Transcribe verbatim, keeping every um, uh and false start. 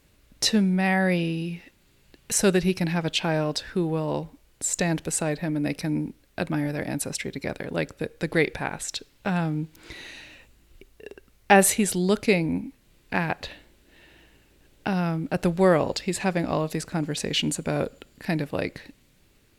to marry so that he can have a child who will stand beside him and they can admire their ancestry together, like the, the great past. Um, as he's looking at um, at the world, he's having all of these conversations about kind of like